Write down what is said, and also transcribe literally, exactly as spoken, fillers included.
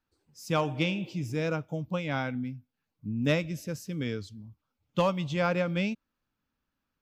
Se alguém quiser acompanhar-me, negue-se a si mesmo, tome diariamente